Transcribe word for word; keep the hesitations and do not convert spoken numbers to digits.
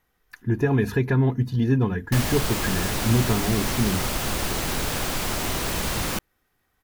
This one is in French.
Le terme est fréquemment utilisé dans la culture populaire, notamment au cinéma.